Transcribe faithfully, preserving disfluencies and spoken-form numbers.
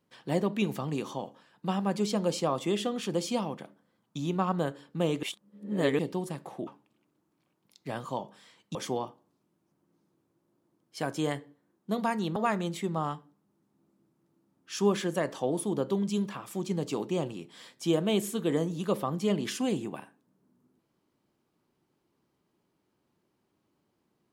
来到病房里后，妈妈就像个小学生似的笑着，姨妈们每个人都在哭。然后我说：“小坚，能把你们外面去吗？”说是在投宿的东京塔附近的酒店里，姐妹四个人一个房间里睡一晚。